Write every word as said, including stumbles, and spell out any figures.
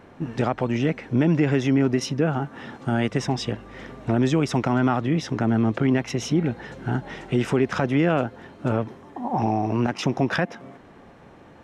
Des rapports du GIEC, même des résumés aux décideurs, hein, euh, est essentiel. Dans la mesure où ils sont quand même ardus, ils sont quand même un peu inaccessibles, hein, et il faut les traduire euh, en actions concrètes